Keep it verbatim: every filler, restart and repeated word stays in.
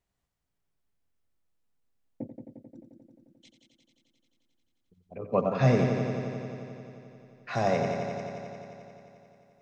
なるほど。はい。はい。